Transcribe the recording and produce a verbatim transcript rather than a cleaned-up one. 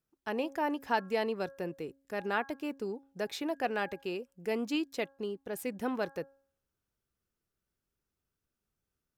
अनेकानि खाद्यानि वर्तन्ते कर्णाटके तु दक्षिणकर्णाटके गञ्जी चट्नी प्रसिद्धं वर्तते।